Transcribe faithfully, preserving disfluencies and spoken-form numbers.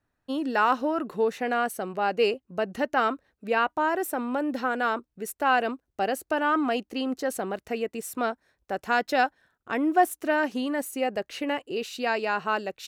लाहोर् घोषणा संवादे बद्धतां, व्यापारसम्बन्धानां विस्तारं, परस्परां मैत्रीं च समर्थयति स्म, तथा च अण्वस्त्र हीनस्य दक्षिण एष्यायाः लक्ष्यं